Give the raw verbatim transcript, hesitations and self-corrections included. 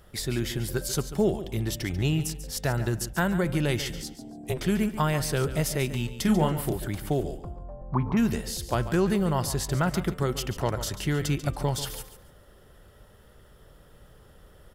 solutions that support industry needs, standards and regulations, including I S O S A E two one four three four. We do this by building on our systematic approach to product security across